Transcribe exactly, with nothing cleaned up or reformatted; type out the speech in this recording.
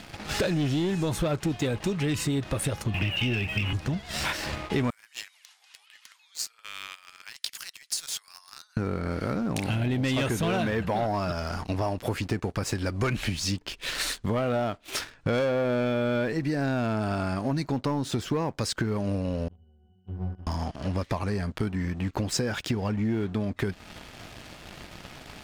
Salut Gilles, bonsoir à toutes et à toutes. J'ai essayé de pas faire trop de bêtises avec mes boutons. Et moi, Gilles Monroe pour du blues, euh, équipe réduite ce soir. Hein. Euh, on, ah, les meilleurs sont là. Mais bon, euh, on va en profiter pour passer de la bonne musique. Voilà. Euh, eh bien, on est content ce soir parce que on, on va parler un peu du, du concert qui aura lieu donc